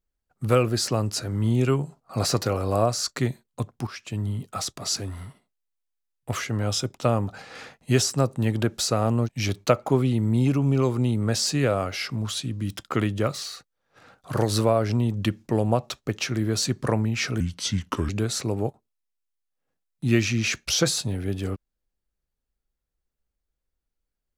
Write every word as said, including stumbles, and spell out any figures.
velvyslance míru, hlasatele lásky, odpuštění a spasení. Ovšem já se ptám, je snad někde psáno, že takový mírumilovný mesiáš musí být kliďas, rozvážný diplomat, pečlivě si promýšlející každé slovo? Ježíš přesně věděl,